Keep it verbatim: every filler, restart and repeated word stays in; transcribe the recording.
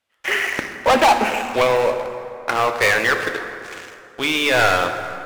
What's up? Well, okay, on your... We, uh...